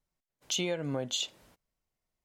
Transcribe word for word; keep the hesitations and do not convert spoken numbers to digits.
Dír muid.